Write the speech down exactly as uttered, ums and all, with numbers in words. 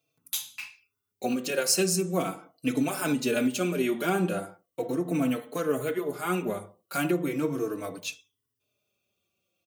Omugyera Sezibwa nigumwe aha migyera mikye omuri Uganda ogurikumanywa kukorerwaho eby'obuhangwa kandi ogwine obururuma bukye.